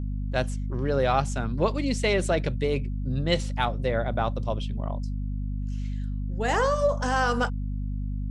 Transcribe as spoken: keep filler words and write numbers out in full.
That's really awesome. What would you say is like a big myth out there about the publishing world? Well, um,